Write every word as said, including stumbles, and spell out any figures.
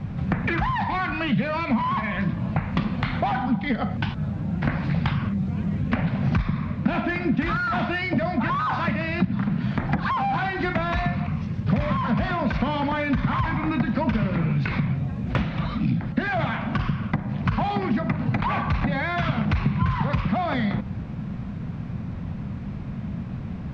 Pardon me, dear, I'm hard. Pardon, dear. Nothing, dear, nothing. Don't get excited. Find your bag. Caught a hailstorm I in time from the Dakotas. Here, hold your up, dear. We're going.